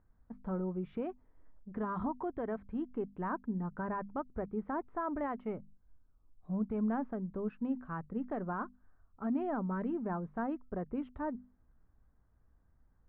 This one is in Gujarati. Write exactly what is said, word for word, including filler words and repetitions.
સ્થળો વિશે ગ્રાહકો તરફથી કેટલાક નકારાત્મક પ્રતિસાદ સાંભળ્યા છે. હું તેમના સંતોષની ખાતરી કરવા અને અમારી વ્યાવસાયિક પ્રતિષ્ઠા